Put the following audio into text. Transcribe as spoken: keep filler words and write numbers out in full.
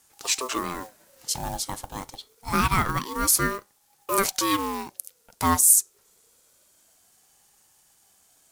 Das stimmt wohl. Ist immer nicht mehr verbreitet. Leider, aber ich muss sagen, nachdem das